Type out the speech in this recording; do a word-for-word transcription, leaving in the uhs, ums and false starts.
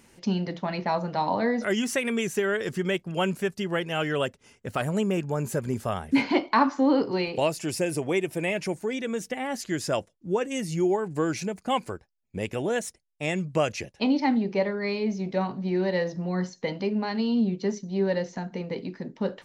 fifteen to twenty thousand dollars. Are you saying to me, Sarah, if you make one hundred fifty right now, you're like, if I only made one hundred seventy-five? Absolutely. Foster says a way to financial freedom is to ask yourself, what is your version of comfort? Make a list and budget. Anytime you get a raise, you don't view it as more spending money. You just view it as something that you can put